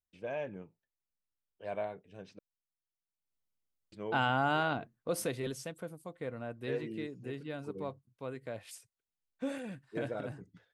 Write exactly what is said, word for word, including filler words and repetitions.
velho era antes da mais novo. Ah, ou seja, ele sempre foi fofoqueiro, né? É Desde que, isso, sempre desde antes do foi. po- podcast. Exato.